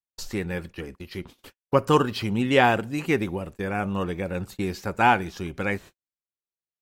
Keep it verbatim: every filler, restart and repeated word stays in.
energetici. quattordici miliardi che riguarderanno le garanzie statali sui prezzi